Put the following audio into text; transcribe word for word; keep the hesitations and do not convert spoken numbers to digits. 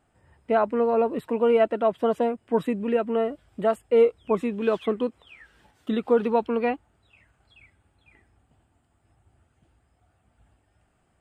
তে আপোনালোক অলপ স্ক্ৰল কৰি ইয়াত এটা অপশ্যন আছে প্ৰচিড বুলি আপুনি জাষ্ট এই প্ৰচিড বুলি অপশ্যনটোত ক্লিক কৰি দিব আপোনালোকে